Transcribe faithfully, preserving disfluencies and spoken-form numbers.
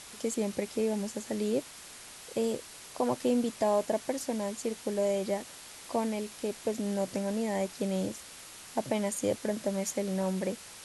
que siempre que íbamos a salir, eh, como que invitaba a otra persona al círculo de ella con el que pues no tengo ni idea de quién es, apenas si de pronto me sé el nombre,